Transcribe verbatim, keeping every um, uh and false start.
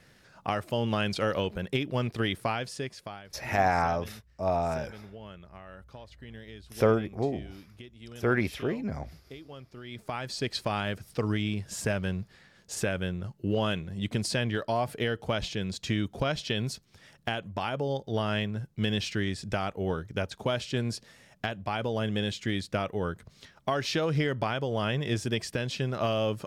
Our phone lines are open. eight one three, five six five, have uh, seven one. Our call screener is thirty, to get you in thirty-three now. eight one three, five six five, three seven seven one. You can send your off-air questions to questions at bible line ministries dot org. That's questions at bible line ministries dot org. Our show here, Bible Line, is an extension of